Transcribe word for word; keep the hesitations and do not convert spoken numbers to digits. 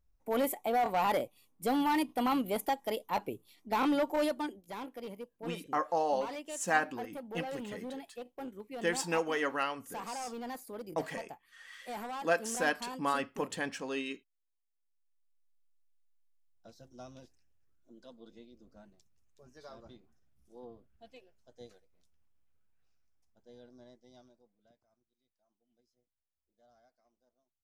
Police આવ્યા વહારે જમવાની તમામ વ્યવસ્થા કરી આપી. ગામ લોકોએ પણ જાણ કરી હતી. We are all sadly implicated. There's no way around this. Okay, let's set my potentially Asad नाम है उनका बुर्के की दुकान है. कौन से गांव का? वो फतेहगढ़. फतेहगढ़ के फतेहगढ़ में रहते हैं. यहाँ मेरे को बुलाया काम के लिए. काम मुंबई से इधर आया, काम कर रहा हूँ.